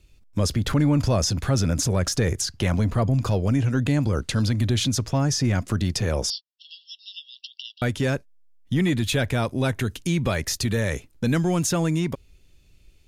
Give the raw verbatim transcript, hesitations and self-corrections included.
Must be twenty-one plus and present in select states. Gambling problem? Call one eight hundred gambler. Terms and conditions apply. See app for details. Bike yet? You need to check out Lectric E-Bikes today. The number one selling e-bike.